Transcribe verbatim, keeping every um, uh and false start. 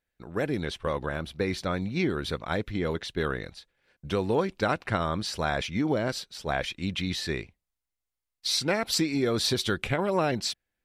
readiness programs based on years of I P O experience. Deloitte.com slash US slash EGC. Snap C E O sister Caroline